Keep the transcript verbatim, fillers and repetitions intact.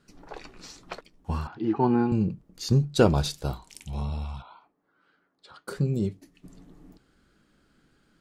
와, 이거는 진짜 맛있다. 와, 자, 큰 입.